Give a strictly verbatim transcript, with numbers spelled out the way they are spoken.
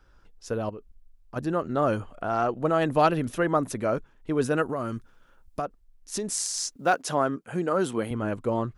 said Albert. I do not know. Uh, when I invited him three months ago, he was then at Rome, but since that time, who knows where he may have gone.